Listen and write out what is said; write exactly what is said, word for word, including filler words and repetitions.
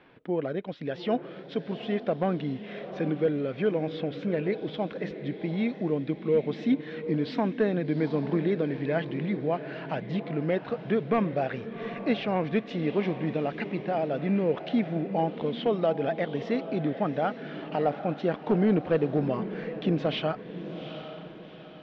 Pour la réconciliation se poursuivent à Bangui. Ces nouvelles violences sont signalées au centre-est du pays où l'on déplore aussi une centaine de maisons brûlées dans le village de Liwa à dix kilomètres de Bambari. Échange de tirs aujourd'hui dans la capitale du Nord Kivu entre soldats de la R D C et du Rwanda à la frontière commune près de Goma. Kinshasa.